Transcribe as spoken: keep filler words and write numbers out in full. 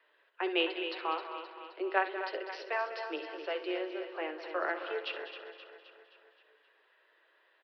I made him talk and got him to expound to me his ideas and plans for our future.